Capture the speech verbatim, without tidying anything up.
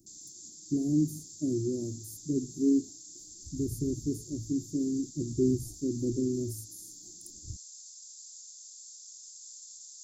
Plants or rocks that break the surface often form a base for bubble nests.